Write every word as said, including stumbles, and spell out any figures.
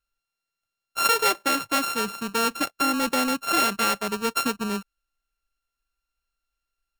اگر درخواست رسیده که آمدن تو درباره چگونه